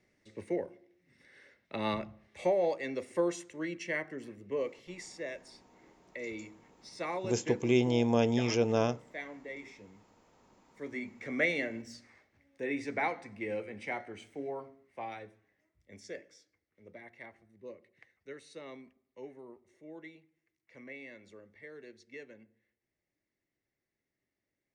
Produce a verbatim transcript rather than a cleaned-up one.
before. Uh, Paul, in the first three chapters of the book, he sets a solid Выступлением они жена foundation for the commands that he's about to give in chapters four, five, and six in the back half of the book. There's some over forty commands or imperatives given